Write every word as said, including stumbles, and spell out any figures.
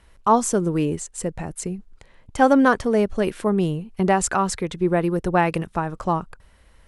"Also, Louise," said Patsy, "tell them not to lay a plate for me, and ask Oscar to be ready with the wagon at five o'clock."